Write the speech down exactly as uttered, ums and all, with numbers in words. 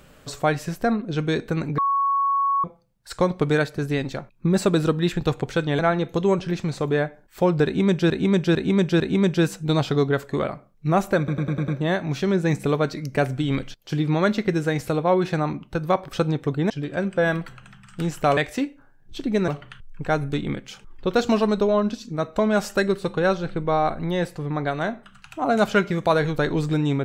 file system, żeby ten skąd pobierać te zdjęcia. My sobie zrobiliśmy to w poprzedniej, generalnie podłączyliśmy sobie folder imager, imager, imager, images do naszego GraphQL-a. Następnie musimy zainstalować Gatsby Image, czyli w momencie, kiedy zainstalowały się nam te dwa poprzednie pluginy, czyli npm install lekcji, czyli generalnie Gatsby Image. To też możemy dołączyć, natomiast z tego co kojarzę chyba nie jest to wymagane, ale na wszelki wypadek tutaj uwzględnimy